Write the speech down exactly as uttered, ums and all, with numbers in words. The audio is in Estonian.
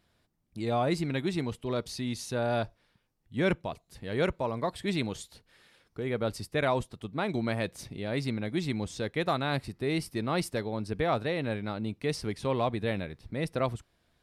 ja esimene küsimus tuleb siis äh, Jörpalt ja Jörpal on kaks küsimust. Kõigepealt siis tere austatud mängumehed ja esimene küsimus, keda näeksite Eesti naistekoondise peatreenerina ning kes võiks olla abitreenerid? Meeste rahvus